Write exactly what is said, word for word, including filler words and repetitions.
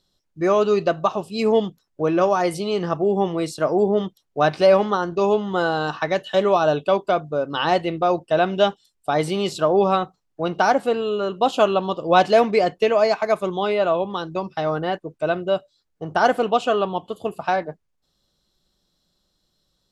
بيقعدوا يدبحوا فيهم، واللي هو عايزين ينهبوهم ويسرقوهم. وهتلاقي هم عندهم آه، حاجات حلوة على الكوكب، معادن بقى والكلام ده، فعايزين يسرقوها. وانت عارف ال- البشر لما وهتلاقيهم بيقتلوا اي حاجة في المية لو هم عندهم حيوانات والكلام ده. انت عارف البشر لما بتدخل في حاجة.